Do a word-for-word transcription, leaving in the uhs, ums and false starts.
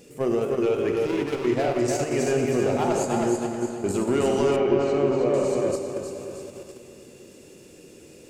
For the, the, the key that we have is singing in for the high singers is a real low. It's so, uh,